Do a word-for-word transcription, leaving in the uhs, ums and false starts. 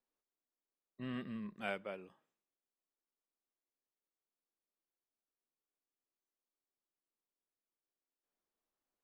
Mm, mm, è bello.